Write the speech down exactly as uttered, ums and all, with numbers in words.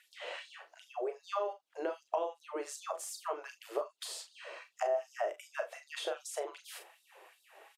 We now know all the results from that vote uh, in the National Assembly.